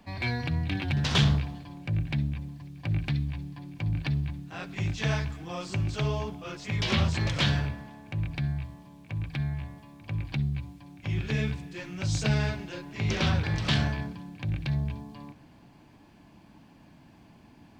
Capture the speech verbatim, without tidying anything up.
Happy Jack wasn't old, but he was a man. He lived in the sand at the Isle of Man.